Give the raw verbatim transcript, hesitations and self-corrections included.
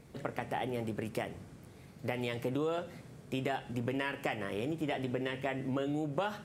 perkataan yang diberikan. Dan yang kedua, tidak dibenarkan. Nah, ini tidak dibenarkan mengubah